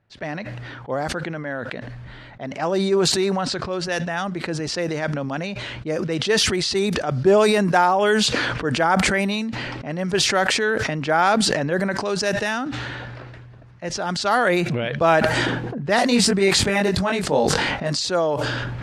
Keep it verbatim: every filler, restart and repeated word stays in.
Hispanic or African American. And L A U S C wants to close that down because they say they have no money. Yet they just received a billion dollars for job training and infrastructure and jobs, and they're going to close that down? It's, I'm sorry, right. but that needs to be expanded twenty-fold. And so